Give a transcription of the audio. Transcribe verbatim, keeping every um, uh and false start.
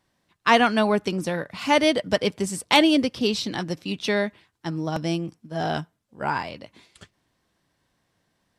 I don't know where things are headed, but if this is any indication of the future, I'm loving the ride.